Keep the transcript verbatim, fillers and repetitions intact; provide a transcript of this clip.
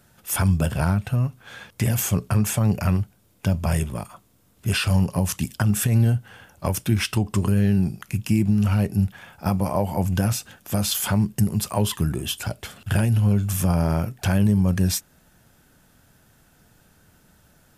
vom Berater, der von Anfang an dabei war. Wir schauen auf die Anfänge, auf die strukturellen Gegebenheiten, aber auch auf das, was F A M in uns ausgelöst hat. Reinhold war Teilnehmer des